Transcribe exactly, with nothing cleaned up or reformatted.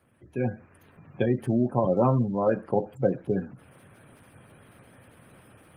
De to karene var et godt beite.